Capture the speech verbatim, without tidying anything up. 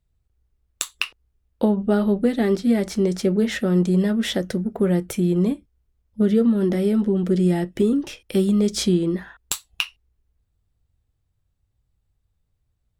Obubaho bw'erangi ya kinekye bweshondiine bushatu bukuratiine buri omunda y'embumburi ya pink eine ekiina.